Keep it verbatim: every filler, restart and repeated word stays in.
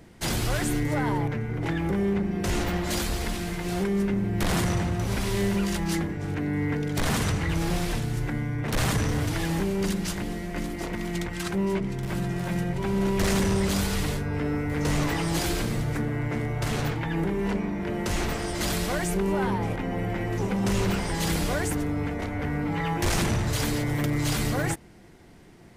First blood. First blood. First